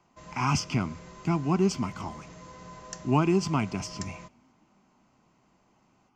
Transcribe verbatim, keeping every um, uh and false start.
Ask him, God, what is my calling? What is my destiny?